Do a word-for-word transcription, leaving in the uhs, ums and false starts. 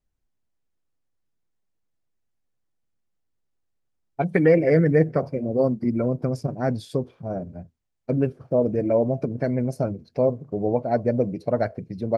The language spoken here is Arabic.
عارف اللي هي الايام اللي هي بتاعت رمضان دي، اللي هو انت مثلا قاعد الصبح آه، قبل الفطار دي، اللي هو مامتك بتعمل مثلا الفطار وباباك قاعد جنبك بيتفرج على التلفزيون